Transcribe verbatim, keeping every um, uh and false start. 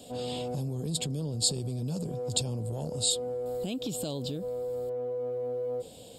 and were instrumental in saving another, the town of Wallace. Thank you, soldier.